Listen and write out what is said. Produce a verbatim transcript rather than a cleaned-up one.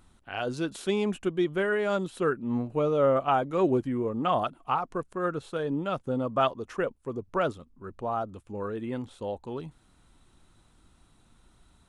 As it seems to be very uncertain whether I go with you or not, I prefer to say nothing about the trip for the present," replied the Floridian sulkily.